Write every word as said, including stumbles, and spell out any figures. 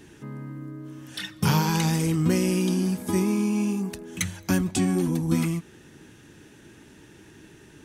I may think I'm doing